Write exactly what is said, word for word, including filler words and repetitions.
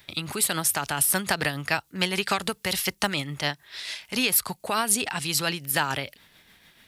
in cui sono stata a Santa Branca me le ricordo perfettamente. Riesco quasi a visualizzare